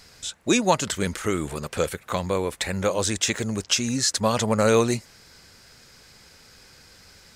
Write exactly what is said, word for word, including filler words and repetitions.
We wanted to improve on the perfect combo of tender Aussie chicken with cheese, tomato and aioli.